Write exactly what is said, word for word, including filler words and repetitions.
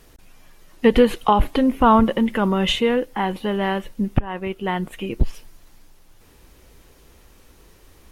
It is often found in commercial as well as in private landscapes.